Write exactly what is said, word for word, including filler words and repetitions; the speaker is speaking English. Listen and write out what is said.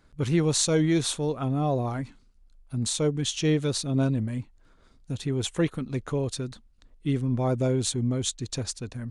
But he was so useful an ally, and so mischievous an enemy, that he was frequently courted even by those who most detested him.